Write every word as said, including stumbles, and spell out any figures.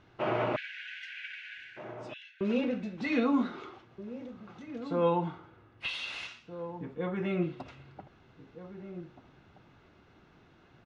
we needed to do, we needed to do. So, so if everything, if everything.